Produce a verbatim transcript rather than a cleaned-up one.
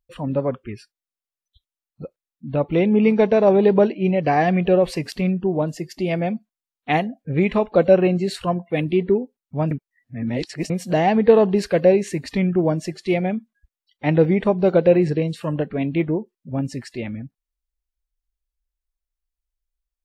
from the workpiece. The plain milling cutter available in a diameter of sixteen to one hundred sixty millimeters and width of cutter ranges from twenty to one hundred millimeters. Since diameter of this cutter is sixteen to one hundred sixty millimeters and the width of the cutter is range from the twenty to one hundred sixty millimeters.